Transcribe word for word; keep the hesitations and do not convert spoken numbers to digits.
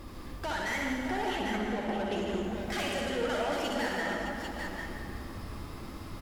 ก่อนหน้านี้ก็ได้เห็นทำตัวปกติใครจะรู้หรอว่าคิดแบบนั้น